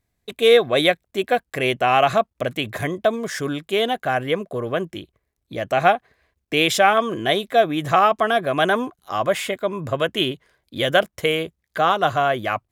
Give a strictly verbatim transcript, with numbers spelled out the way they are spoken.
अनेके वैयक्तिकक्रेतारः प्रतिघण्टं शुल्केन कार्यं कुर्वन्ति, यतः तेषां नैकविधापणगमनम् आवश्यकं भवति यदर्थे कालः याप्यते।